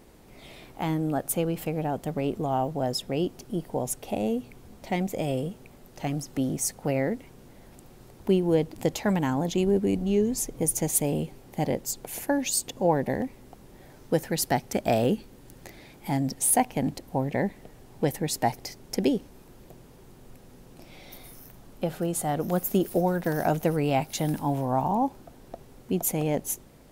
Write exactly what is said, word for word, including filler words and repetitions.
And let's say we figured out the rate law was rate equals K times A times B squared. We would, the terminology we would use is to say that it's first order with respect to A and second order with respect to B. If we said, what's the order of the reaction overall? We'd say it's